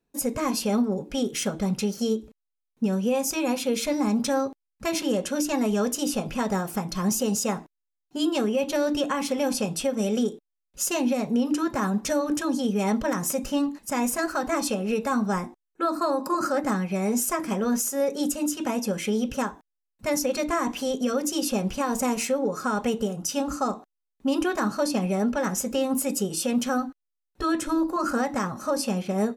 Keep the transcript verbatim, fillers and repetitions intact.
此大选舞弊手段之一。纽约虽然是深蓝州，但是也出现了邮寄选票的反常现象。以纽约州第二十六选区为例，现任民主党州众议员布朗斯汀在三号大选日当晚落后共和党人萨凯洛斯一千七百九十一票，但随着大批邮寄选票在十五号被点清后，民主党候选人布朗斯汀自己宣称，多出共和党候选人